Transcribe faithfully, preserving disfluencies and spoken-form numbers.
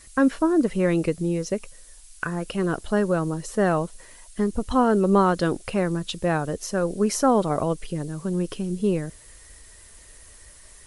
I'm fond of hearing good music. I cannot play well myself, and Papa and Mamma don't care much about it, so we sold our old piano when we came here.